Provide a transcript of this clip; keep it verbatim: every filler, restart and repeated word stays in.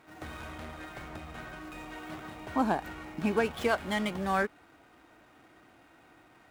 What? He wakes you up and then ignores